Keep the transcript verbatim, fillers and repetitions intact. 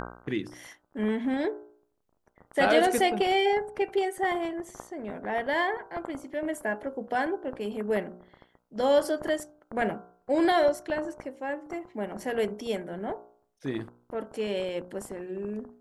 Chris. Ujú. O sea, yo ¿Sabes no qué? sé ta- qué, qué piensa el señor. La verdad, al principio me estaba preocupando porque dije, bueno, dos o tres, bueno, una o dos clases que falte, bueno, se lo entiendo, ¿no? Sí. Porque pues él